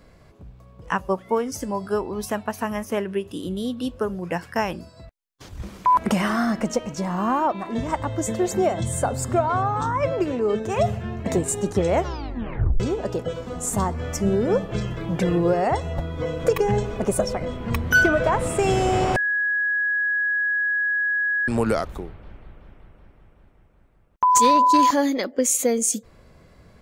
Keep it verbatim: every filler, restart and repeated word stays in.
Apapun, semoga urusan pasangan selebriti ini dipermudahkan. Ya, kejap-kejap. Nak lihat apa seterusnya? Subscribe dulu, okey? Okey, sedikit ya. Okey, satu, dua, tiga. Okey, subscribe. Terima kasih. Mulut aku. Cik Kihah nak pesan sikit.